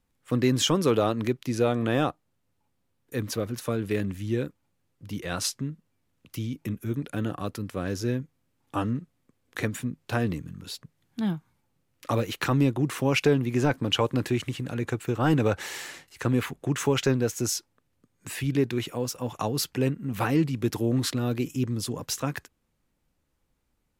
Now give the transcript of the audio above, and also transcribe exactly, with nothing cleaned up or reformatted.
von denen es schon Soldaten gibt, die sagen, naja, im Zweifelsfall wären wir die Ersten, die in irgendeiner Art und Weise an Kämpfen teilnehmen müssten. Ja. Aber ich kann mir gut vorstellen, wie gesagt, man schaut natürlich nicht in alle Köpfe rein, aber ich kann mir gut vorstellen, dass das viele durchaus auch ausblenden, weil die Bedrohungslage eben so abstrakt